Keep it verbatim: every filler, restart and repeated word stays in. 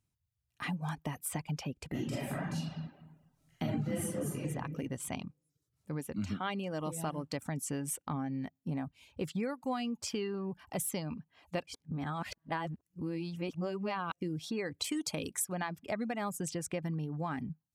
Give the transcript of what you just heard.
I want that second take to be different. And this was exactly the same. There was a mm-hmm. tiny little yeah. subtle differences on, you know, if you're going to assume that to hear two takes when I've, everybody else has just given me one,